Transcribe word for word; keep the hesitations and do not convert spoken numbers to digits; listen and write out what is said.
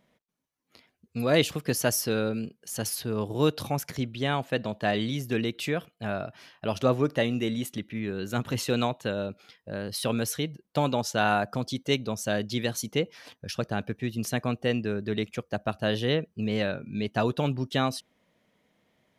Ouais et je trouve que ça se, mmh, ça se retranscrit bien, en fait, dans ta liste de lecture. Heu, alors je dois avouer que tu as une des listes les plus, heu, impressionnantes, heu heu, sur Must Read, tant dans sa quantité que dans sa diversité. Heu, je crois que tu as un peu plus d'une cinquantaine de de lectures que tu as partagées, mais heu, mais tu as autant de bouquins